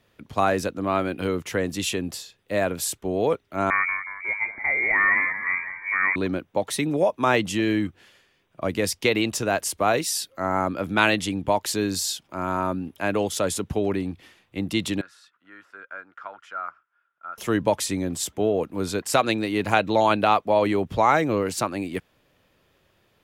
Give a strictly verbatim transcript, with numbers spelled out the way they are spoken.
players at the moment who have transitioned out of sport uh, limit boxing. What made you, I guess, get into that space um, of managing boxers um, and also supporting Indigenous youth and culture uh, through boxing and sport? Was it something that you'd had lined up while you were playing, or is it something that you